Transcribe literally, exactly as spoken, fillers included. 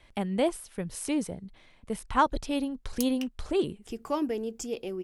And this from Susan, this palpitating, pleading please. Kikombe nitie ewi